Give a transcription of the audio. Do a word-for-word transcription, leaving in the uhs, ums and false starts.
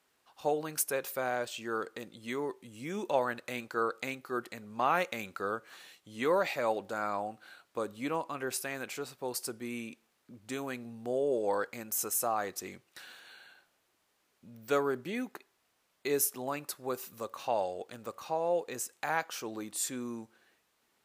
Holding steadfast, you're in, you you are an anchor, anchored in my anchor. You're held down, but you don't understand that you're supposed to be doing more in society. The rebuke is linked with the call, and the call is actually to